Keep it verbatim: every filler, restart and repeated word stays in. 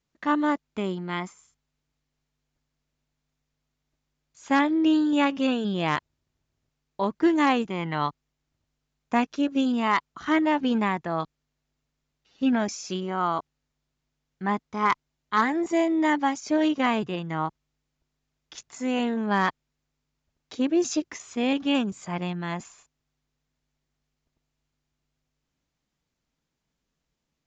構っています。山林や原野、屋外での焚き火や花火など、火の使用、また安全な場所以外での喫煙は厳しく制限されます。